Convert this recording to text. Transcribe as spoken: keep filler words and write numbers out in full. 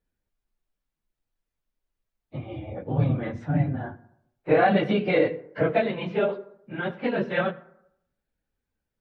Eh, uy, me suena. ¿Qué tal decir que creo que al inicio no es que lo esté